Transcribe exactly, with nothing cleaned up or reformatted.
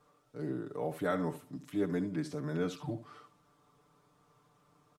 øh, og fjerne nogle flere ventelister, end man ellers kunne.